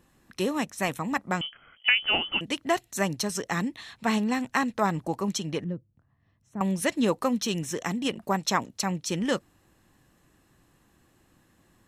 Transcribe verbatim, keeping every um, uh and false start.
kế hoạch giải phóng mặt bằng, diện tích đất dành cho dự án và hành lang an toàn của công trình điện lực. Song rất nhiều công trình dự án điện quan trọng trong chiến lược